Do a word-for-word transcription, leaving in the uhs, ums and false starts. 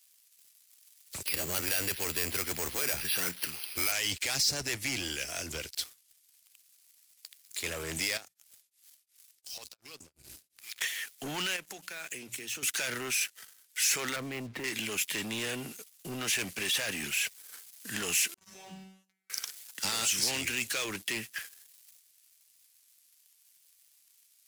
Que era más grande por dentro que por fuera. Exacto. La Icasa de Ville, Alberto. Que la vendía J. Glotman. Hubo una época en que esos carros solamente los tenían unos empresarios, los, ah, los von sí. Ricaurte.